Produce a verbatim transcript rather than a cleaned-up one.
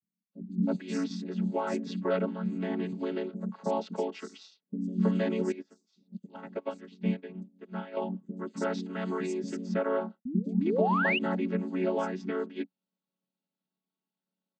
Abuse is widespread among men and women across cultures, for many reasons. Lack of understanding, denial, repressed memories, et cetera. People might not even realize they're abused.